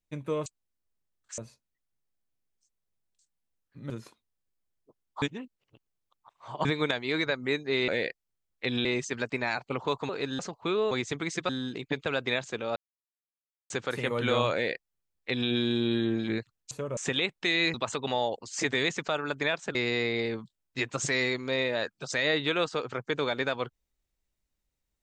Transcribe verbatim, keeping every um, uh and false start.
Entonces, Sí. Tengo un amigo que también eh, eh, él eh, se platina harto los juegos. Como él hace un juego, porque siempre que sepa, él intenta platinárselo. Entonces, por sí, igual ejemplo, yo. eh, el doce horas. Celeste pasó como siete veces para platinárselo. eh, y entonces, me, no sé, yo lo so- respeto caleta